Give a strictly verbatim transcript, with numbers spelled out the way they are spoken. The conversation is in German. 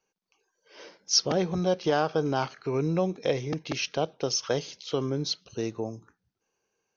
Zweihundert Jahre nach Gründung erhielt die Stadt das Recht zur Münzprägung.